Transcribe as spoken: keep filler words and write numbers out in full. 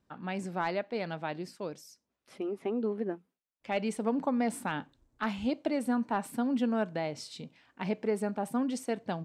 Mas vale a pena, vale o esforço. Sim, sem dúvida. Carissa, vamos começar. A representação de Nordeste, a representação de sertão,